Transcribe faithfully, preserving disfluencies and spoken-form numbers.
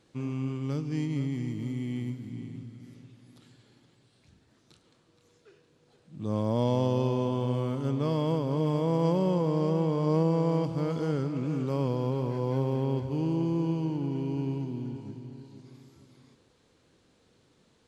الذي لا إله إلا هو